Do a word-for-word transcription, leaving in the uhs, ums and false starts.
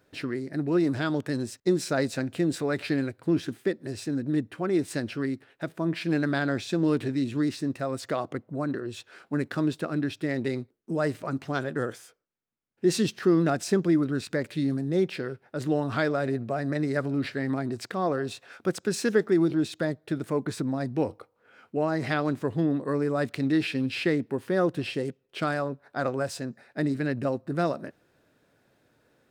And William Hamilton's insights on kin selection and inclusive fitness in the mid-twentieth century have functioned in a manner similar to these recent telescopic wonders when it comes to understanding life on planet Earth. This is true not simply with respect to human nature, as long highlighted by many evolutionary-minded scholars, but specifically with respect to the focus of my book, Why, How, and For Whom Early Life Conditions Shape or Fail to Shape Child, Adolescent, and even Adult Development.